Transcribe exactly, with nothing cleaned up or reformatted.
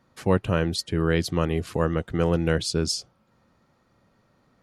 four times to raise money for Macmillan nurses.